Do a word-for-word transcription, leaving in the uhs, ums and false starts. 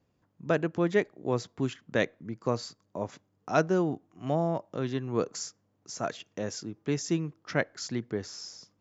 but the project was pushed back because of other more urgent works such as replacing track sleepers